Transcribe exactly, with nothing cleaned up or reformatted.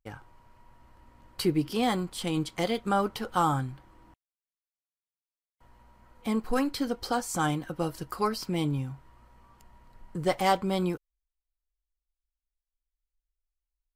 To begin, change Edit Mode to On, and point to the plus sign above the course menu. The Add menu